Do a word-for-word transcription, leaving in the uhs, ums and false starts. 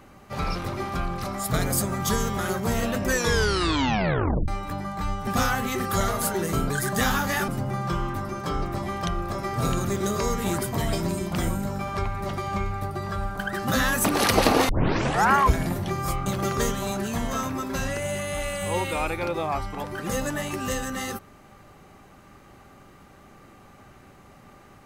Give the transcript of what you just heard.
Spider soldier, my window pill. Parking across the lake, there's a dog out. Lordy, lordy, it's rainy day. In my belly and you on my mind. Oh God, I gotta go to the hospital. Living ain't living it.